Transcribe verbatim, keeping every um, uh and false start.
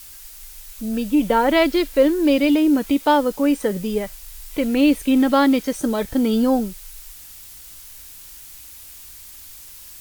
मिगी डर ऐ जे फिल्म मेरे लेई मती भावुक होई सकदी ऐ ते में इसगी नभाने च समर्थ नेईं होङ।